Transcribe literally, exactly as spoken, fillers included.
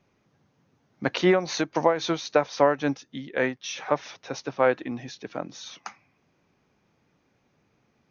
McKeon's supervisor, Staff Sergeant E. H. Huff, testified in his defense.